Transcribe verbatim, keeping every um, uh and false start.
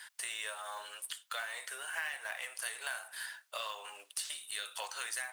Thì, ờ, cái thứ hai là em thấy là, ờ, chị có thời gian